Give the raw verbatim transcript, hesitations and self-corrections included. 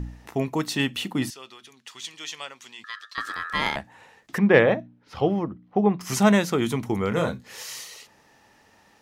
봄꽃이 피고 있어도 좀 조심조심하는 분위기가. 근데 서울 혹은 부산에서 요즘 보면은